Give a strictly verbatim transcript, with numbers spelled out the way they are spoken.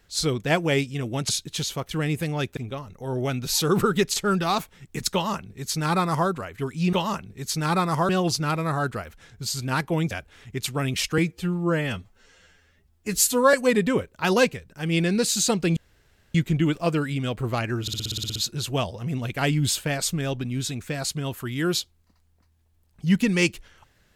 So that way, you know, once it's just fucked through anything like that, gone. Or when the server gets turned off, it's gone. It's not on a hard drive. Your email gone. It's not on a hard email. It's not on a hard drive. This is not going to that. It's running straight through RAM. It's the right way to do it. I like it. I mean, and this is something you can do with other email providers as well. I mean, like I use Fastmail, been using Fastmail for years. You can make